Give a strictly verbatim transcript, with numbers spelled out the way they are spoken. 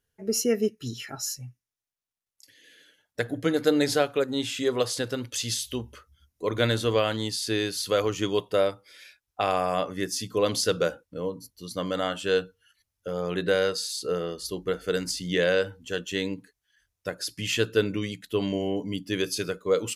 Jak bys je vypích asi? Tak úplně ten nejzákladnější je vlastně ten přístup k organizování si svého života a věcí kolem sebe. Jo? To znamená, že lidé s, s tou preferencí je judging, tak spíše tendují k tomu mít ty věci takové